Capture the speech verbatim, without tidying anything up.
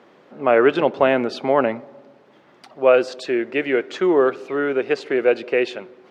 My original plan this morning was to give you a tour through the history of education.